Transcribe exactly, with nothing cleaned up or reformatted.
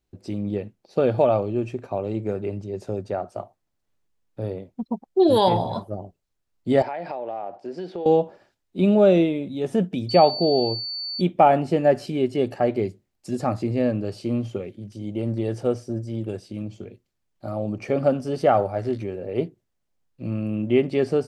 经验，所以后来我就去考了一个连结车驾照，对，好酷直线驾哦。照也还好啦，只是说因为也是比较过一般现在企业界开给职场新鲜人的薪水，以及连结车司机的薪水，啊、我们权衡之下，我还是觉得，诶，嗯，连结车